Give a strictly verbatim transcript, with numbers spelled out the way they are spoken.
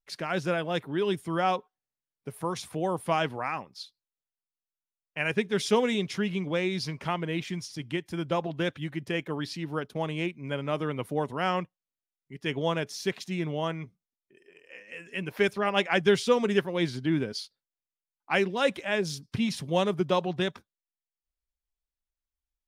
guys that I like really throughout the first four or five rounds. And I think there's so many intriguing ways and combinations to get to the double dip. You could take a receiver at twenty-eight and then another in the fourth round. You could take one at sixty and one in the fifth round. Like I, there's so many different ways to do this. I like as piece one of the double dip,